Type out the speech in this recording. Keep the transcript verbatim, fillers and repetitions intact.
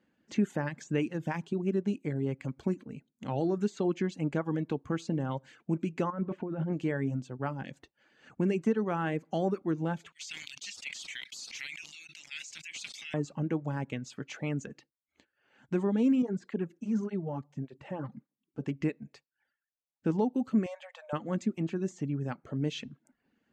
To facts, they evacuated the area completely. All of the soldiers and governmental personnel would be gone before the Hungarians arrived. When they did arrive, all that were left were some logistics troops trying to load the last of their supplies onto wagons for transit. The Romanians could have easily walked into town, but they didn't. The local commander did not want to enter the city without permission.